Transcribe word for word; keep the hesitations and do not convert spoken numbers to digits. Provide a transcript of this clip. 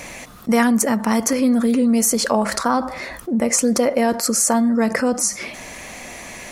Während er weiterhin regelmäßig auftrat, wechselte er zu Sun Records,